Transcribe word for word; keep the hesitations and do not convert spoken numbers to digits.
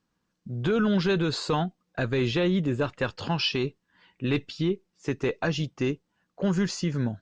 Deux longs jets de sang avaient jailli des artères tranchées, les pieds s'étaient agités convulsivement.